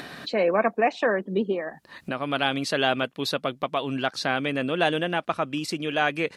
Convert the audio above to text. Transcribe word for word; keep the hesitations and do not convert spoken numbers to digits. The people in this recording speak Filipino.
Che, what a pleasure to be here. Naku, maraming salamat po sa pagpapaunlak sa amin, ano? Lalo na napaka-busy nyo lagi.